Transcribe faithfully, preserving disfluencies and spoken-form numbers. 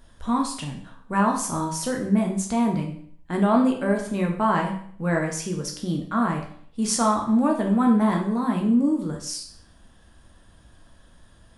Postern, Ralph saw certain men standing, and on the earth nearby, whereas he was keen-eyed, he saw more than one man lying moveless.